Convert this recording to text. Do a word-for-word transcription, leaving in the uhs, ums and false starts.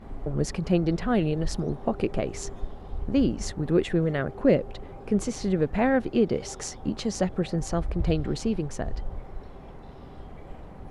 was contained entirely in a small pocket case. These, with which we were now equipped, consisted of a pair of ear discs, each a separate and self-contained receiving set.